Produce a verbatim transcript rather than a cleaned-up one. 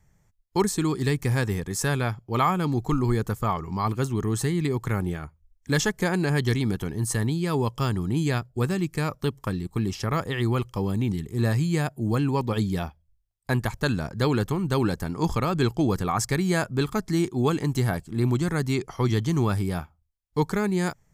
أرسل إليك هذه الرسالة والعالم كله يتفاعل مع الغزو الروسي لأوكرانيا. لا شك أنها جريمة إنسانية وقانونية، وذلك طبقا لكل الشرائع والقوانين الإلهية والوضعية. أن تحتل دولة دولة أخرى بالقوة العسكرية بالقتل والانتهاك لمجرد حجج واهية. أوكرانيا